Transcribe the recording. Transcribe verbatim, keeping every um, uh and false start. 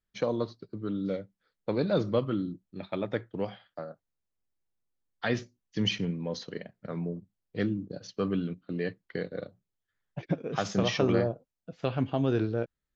ان شاء الله تتقبل. طب ايه الاسباب اللي خلتك تروح عايز تمشي من مصر يعني عموما؟ ايه الاسباب اللي مخليك حاسس ان الصراحة الشغل ال- الصراحة محمد ال-